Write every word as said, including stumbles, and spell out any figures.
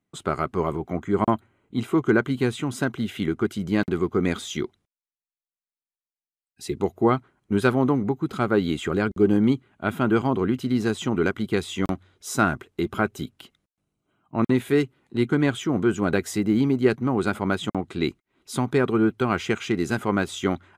Par rapport à vos concurrents, il faut que l'application simplifie le quotidien de vos commerciaux. C'est pourquoi nous avons donc beaucoup travaillé sur l'ergonomie afin de rendre l'utilisation de l'application simple et pratique. En effet, les commerciaux ont besoin d'accéder immédiatement aux informations clés, sans perdre de temps à chercher des informations